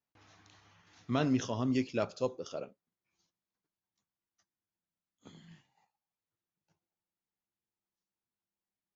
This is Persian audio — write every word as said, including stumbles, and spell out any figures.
من می خواهم یک لپ تاپ بخرم.